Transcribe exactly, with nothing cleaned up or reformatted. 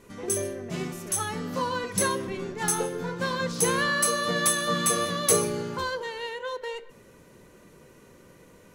Time for jumping down from the shelf.